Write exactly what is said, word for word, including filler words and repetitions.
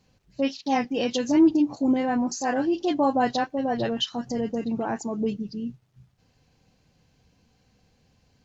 فکر کردی اجازه میدیم خونه و مستراحی که با وجب به وجبش خاطره داریم رو از ما بگیری؟